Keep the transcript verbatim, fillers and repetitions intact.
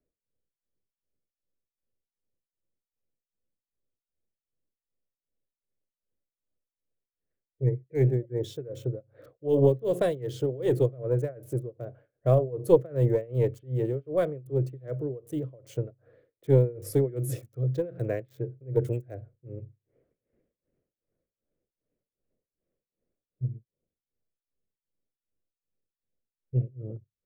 对对对对，是的，是的，我我做饭也是，我也做饭，我在家里自己做饭。然后我做饭的原因也之一，也就是外面做的其实还不如我自己好吃呢。就所以我就自己做，真的很难吃那个中餐。嗯嗯嗯嗯。